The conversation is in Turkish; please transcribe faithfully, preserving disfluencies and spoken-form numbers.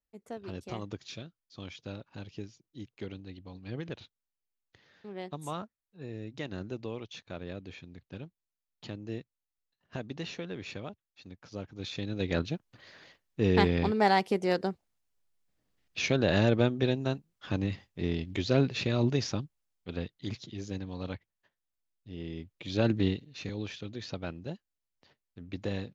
E tabii Hani ki. tanıdıkça sonuçta herkes ilk göründüğü gibi olmayabilir. Evet. Ama e, genelde doğru çıkar ya düşündüklerim. Kendi ha bir de şöyle bir şey var. Şimdi kız arkadaş şeyine de geleceğim. Heh, E, onu merak ediyordum. Şöyle eğer ben birinden hani e, güzel şey aldıysam böyle ilk izlenim olarak e, güzel bir şey oluşturduysa bende bir de